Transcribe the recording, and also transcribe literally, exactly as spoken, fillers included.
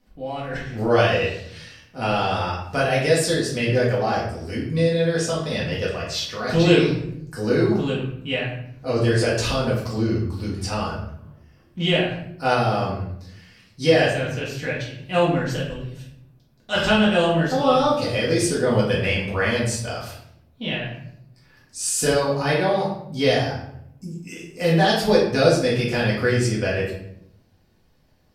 water. Right. Uh, but I guess there's maybe like a lot of gluten in it or something and make it like stretchy. Glue. Glue? Glue, yeah. Oh, there's a ton of glue, gluton. Yeah. Um, yeah. So it's so stretchy. Elmer's, I believe. A ton of Elmer's. Oh, okay. At least they're going with the name brand stuff. Yeah. So I don't, yeah. And that's what does make it kind of crazy that if